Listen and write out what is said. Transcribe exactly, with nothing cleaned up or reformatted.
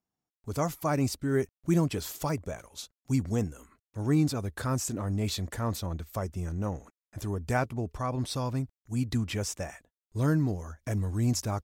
With our fighting spirit, we don't just fight battles, we win them. Marines are the constant our nation counts on to fight the unknown. And through adaptable problem solving, we do just that. Learn more at marines dot